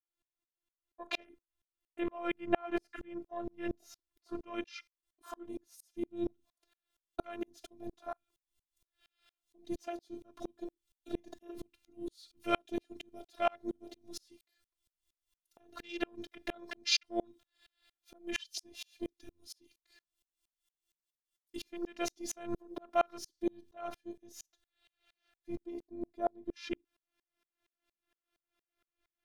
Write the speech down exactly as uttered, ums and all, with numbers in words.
Im Original des Green Onions, zu Deutsch Frühlingszwiebeln, rein instrumental. Um die Zeit zu überbrücken, redet Elwood Blues wörtlich und übertragen über die Musik. Ein Rede- und Gedankenstrom vermischt sich mit der Musik. Ich finde, dass dies ein wunderbares Bild dafür ist, wie Beten gerne geschieht.